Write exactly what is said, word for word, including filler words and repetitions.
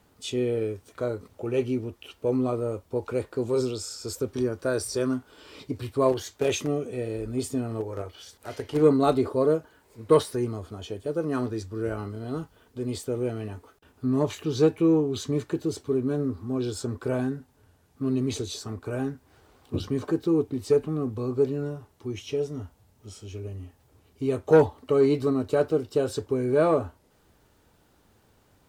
че така, колеги от по-млада, по-крехка възраст са стъпили на тази сцена и при това успешно е наистина много радост. А такива млади хора доста има в нашия театър, няма да изброяваме имена, да не изтървеме някой. Но общо взето усмивката, според мен, може да съм краен, но не мисля, че съм краен. Усмивката от лицето на българина поизчезна, за съжаление. И ако той идва на театър, тя се появява,